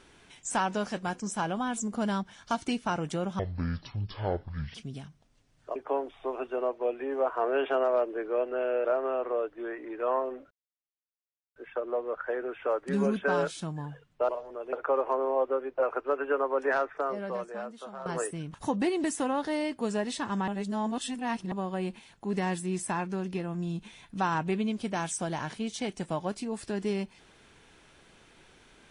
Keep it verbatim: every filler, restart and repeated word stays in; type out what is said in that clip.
سردار خدمتتون سلام عرض میکنم. هفته فراجا رو هم بهتون تبریک میگم. سلام صبح جناب والی و همه شنوندگان رم رادیو ایران، انشالله به خیر و شادی باشه. درود بر شما. سلام علیکم. کار خانم آدابی در خدمت جناب والی هستم. سوالی هستم. خب بریم به سراغ گزارش عملنامه رکنی با آقای گودرزی سردار گرامی و ببینیم که در سال اخیر چه اتفاقاتی افتاده.